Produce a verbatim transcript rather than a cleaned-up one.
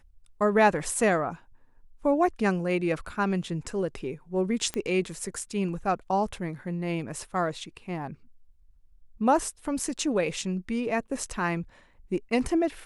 or rather Sarah, for what young lady of common gentility will reach the age of sixteen without altering her name as far as she can, must from situation be at this time the intimate